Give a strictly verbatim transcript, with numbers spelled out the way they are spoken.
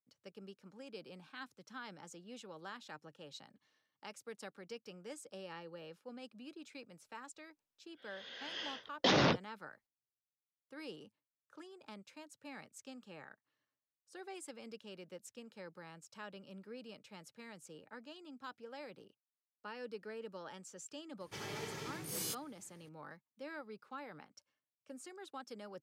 that can be completed in half the time as a usual lash application. Experts are predicting this A I wave will make beauty treatments faster, cheaper, and more popular than ever. three. Clean and transparent skincare. Surveys have indicated that skincare brands touting ingredient transparency are gaining popularity. Biodegradable and sustainable claims aren't a bonus anymore, they're a requirement. Consumers want to know what